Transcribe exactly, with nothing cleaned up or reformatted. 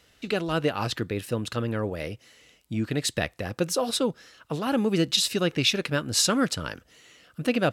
You've got a lot of the Oscar bait films coming our way. You can expect that. But there's also a lot of movies that just feel like they should have come out in the summertime. I'm thinking about